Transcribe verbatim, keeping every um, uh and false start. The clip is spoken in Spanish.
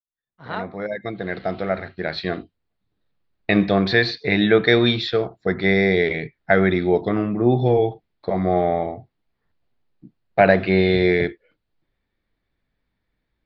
porque no Ajá. puede contener tanto la respiración. Entonces, él lo que hizo fue que averiguó con un brujo como para que